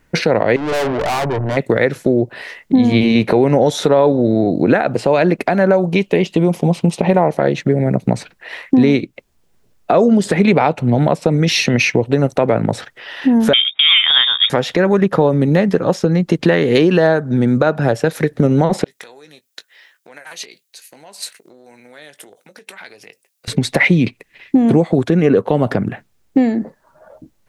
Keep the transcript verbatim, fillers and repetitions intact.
شرعية وقعدوا هناك وعرفوا إمم. يكوّنوا أسرة و ولأ، بس هو قال لِك أنا لو جيت عِشت بيهم في مصر مستحيل أعرف أعيش بيهم هنا في مصر، إمم. ليه؟ أو مستحيل يبعتهم، إن هُم أصلًا مش مش واخدين الطابع المصري. ف إمم. فعشان كده باقول لِك هو من النادر أصلًا إن أنتِ تلاقي عيلة من بابها سافرت من مصر اتكوّنت ونشأت في مصر وناوية تروح، ممكن تروح أجازات، بس مستحيل إمم. تروح وتنقل إقامة كاملة. إمم.